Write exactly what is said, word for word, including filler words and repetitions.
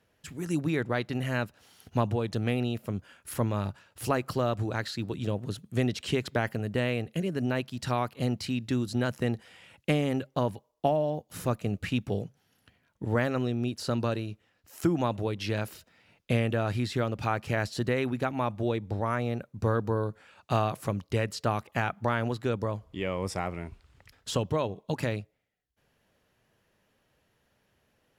It's really weird, right? Didn't have my boy Domaney from from uh, Flight Club, who actually, you know, was Vintage Kicks back in the day, and any of the Nike Talk, N T dudes, nothing. And of all fucking people, randomly meet somebody through my boy Jeff, and uh, he's here on the podcast today. We got my boy Brian Berber uh, from Deadstock app. Brian, what's good, bro? Yo, what's happening? So, bro, okay.